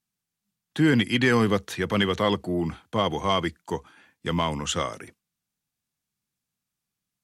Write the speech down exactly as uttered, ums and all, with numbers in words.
Työni ideoivat ja panivat alkuun Paavo Haavikko ja Mauno Saari.